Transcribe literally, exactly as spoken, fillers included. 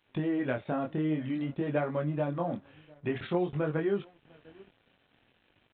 la santé, l'unité, l'harmonie dans le monde. Des choses merveilleuses